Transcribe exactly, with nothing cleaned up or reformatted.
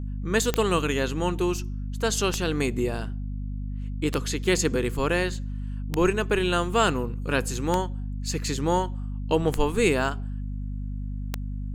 μέσω των λογαριασμών τους στα social media. Οι τοξικές συμπεριφορές μπορεί να περιλαμβάνουν ρατσισμό, σεξισμό, ομοφοβία,